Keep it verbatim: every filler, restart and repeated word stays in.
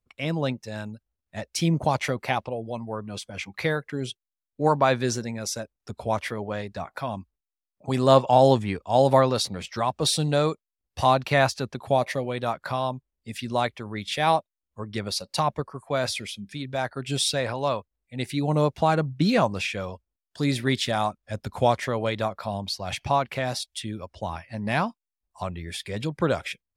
and LinkedIn at Team Quattro Capital, one word, no special characters, or by visiting us at the quattro way dot com. We love all of you, all of our listeners. Drop us a note, podcast at the quattro way dot com. If you'd like to reach out or give us a topic request or some feedback or just say hello. And if you want to apply to be on the show, please reach out at the quattro way dot com slash podcast to apply. And now, on to your scheduled production.